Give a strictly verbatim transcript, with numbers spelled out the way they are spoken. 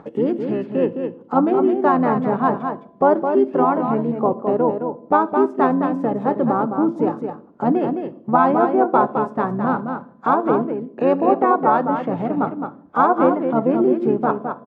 એ છે કે અમેરિકાના જહાજ પરથી ત્રણ હેલિકોપ્ટરો પાકિસ્તાનની સરહદમાં ઘૂસ્યા અને વાયવ્ય પાકિસ્તાનમાં આવેલ એબોટાબાદ શહેરમાં આવેલ હવેલી જેવા